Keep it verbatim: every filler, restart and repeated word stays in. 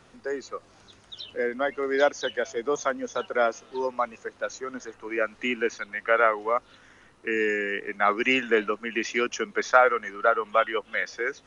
Eso. Eh, no hay que olvidarse que hace dos años atrás hubo manifestaciones estudiantiles en Nicaragua. Eh, en abril del dos mil dieciocho empezaron y duraron varios meses.